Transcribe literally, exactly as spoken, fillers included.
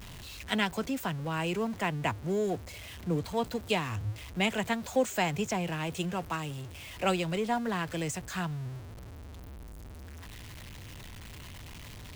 อนาคตที่ฝันไว้ร่วมกันดับวูบหนูโทษทุกอย่างแม้กระทั่งโทษแฟนที่ใจร้ายทิ้งเราไปเรายังไม่ได้ล่ำลากันเลยสักคำ